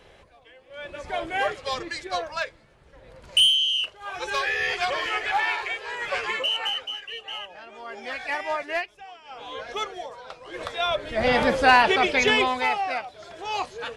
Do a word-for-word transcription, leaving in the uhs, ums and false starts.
Let's go, man. First of all, the Meeks don't play. Let's go. Attaboy, Nick. Attaboy, Nick. Good work. Good job, man. Your hands inside. Stop taking long ass steps.